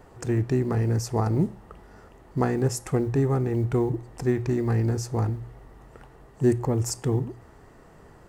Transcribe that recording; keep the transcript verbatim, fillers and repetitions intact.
three t minus one minus twenty-one into three t minus one equals to